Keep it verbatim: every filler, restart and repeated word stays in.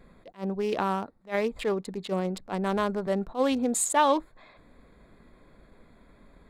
and we are very thrilled to be joined by none other than Polly himself.